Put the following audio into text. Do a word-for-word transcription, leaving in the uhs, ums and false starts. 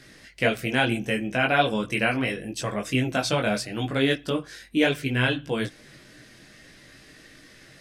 que al final intentar algo, tirarme chorrocientas horas en un proyecto y al final pues